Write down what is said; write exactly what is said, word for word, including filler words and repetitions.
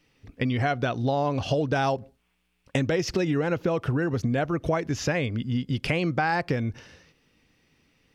and you have that long holdout, and basically your N F L career was never quite the same. You, you came back and